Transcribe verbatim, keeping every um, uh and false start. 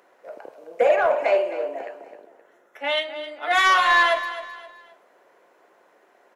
They don't pay you enough. Congrats!